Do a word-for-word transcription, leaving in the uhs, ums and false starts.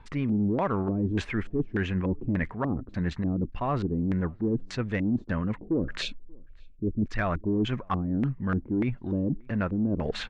Steaming water rises through fissures in volcanic rocks and is now depositing in the rifts of veinstone of quartz, with metallic ores of iron, mercury, lead, and other metals.